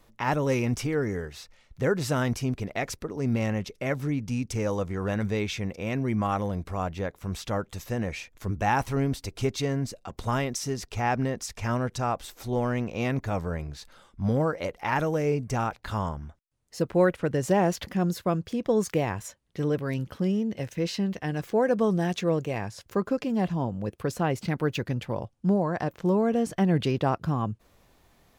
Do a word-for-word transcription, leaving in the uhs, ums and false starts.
Adelaide Interiors. Their design team can expertly manage every detail of your renovation and remodeling project from start to finish. From bathrooms to kitchens, appliances, cabinets, countertops, flooring, and coverings. More at Adelaide dot com. Support for The Zest comes from Peoples Gas, delivering clean, efficient, and affordable natural gas for cooking at home with precise temperature control. More at Floridas Energy dot com.